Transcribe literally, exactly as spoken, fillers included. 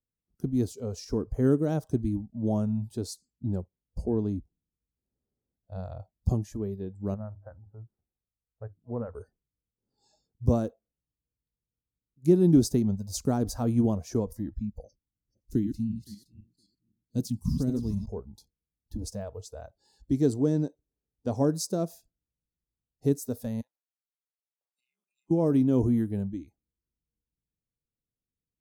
Could be a, a short paragraph, could be one just, you know, poorly uh, punctuated run-on sentences, like whatever. But get into a statement that describes how you want to show up for your people, for your teams. That's incredibly important to establish that. Because when the hard stuff hits the fan, you already know who you're going to be.